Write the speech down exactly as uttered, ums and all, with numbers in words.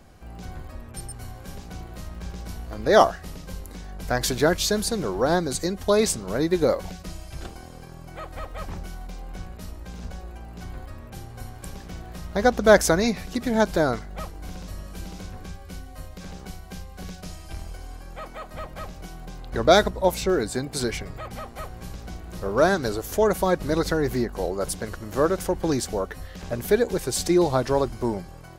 And they are. Thanks to Judge Simpson, the ram is in place and ready to go. I got the back, Sonny. Keep your hat down. Your backup officer is in position. The ram is a fortified military vehicle that's been converted for police work and fitted with a steel hydraulic boom.